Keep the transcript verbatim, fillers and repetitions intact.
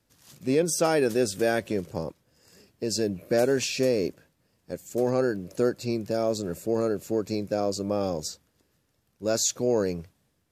The inside of this vacuum pump is in better shape at four hundred thirteen thousand or four hundred fourteen thousand miles, less scoring,